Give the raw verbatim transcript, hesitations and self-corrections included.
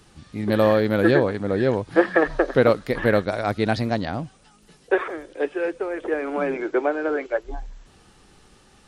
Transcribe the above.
Y me lo, y me lo llevo, y me lo llevo. Pero, que, pero ¿a quién has engañado? Eso, eso me decía mi mujer, digo, qué manera de engañar.